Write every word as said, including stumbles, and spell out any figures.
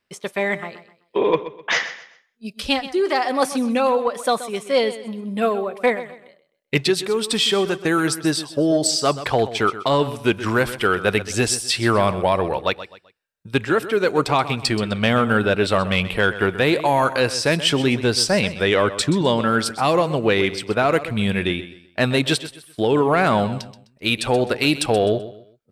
to Fahrenheit. Oh. You can't do that unless you know what Celsius is and you know what Fahrenheit is. It just goes to show that there is this whole subculture of the drifter that exists here on Waterworld. Like, the drifter that we're talking to and the mariner that is our main character, they are essentially the same. They are two loners out on the waves without a community, and they just float around atoll to atoll,